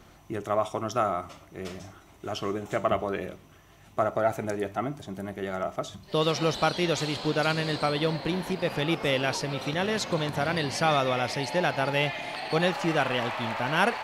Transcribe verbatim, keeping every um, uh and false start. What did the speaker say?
y el trabajo nos da eh, la solvencia para poder, para poder ascender directamente, sin tener que llegar a la fase. Todos los partidos se disputarán en el pabellón Príncipe Felipe. Las semifinales comenzarán el sábado a las seis de la tarde con el Ciudad Real Quintanar.